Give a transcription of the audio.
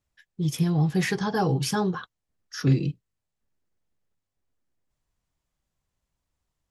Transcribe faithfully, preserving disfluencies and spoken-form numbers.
以前王菲是他的偶像吧，属于